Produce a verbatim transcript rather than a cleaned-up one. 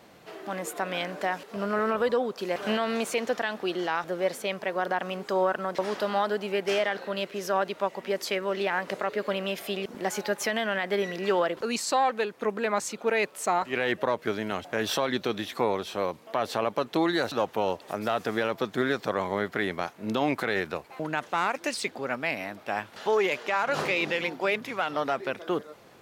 Onestamente non, non lo vedo utile, non mi sento tranquilla dover sempre guardarmi intorno. Ho avuto modo di vedere alcuni episodi poco piacevoli anche proprio con i miei figli. La situazione non è delle migliori. Risolve il problema sicurezza? Direi proprio di no, è il solito discorso, passa la pattuglia, dopo andate via la pattuglia e tornano come prima. Non credo. Una parte sicuramente, poi è chiaro che i delinquenti vanno dappertutto.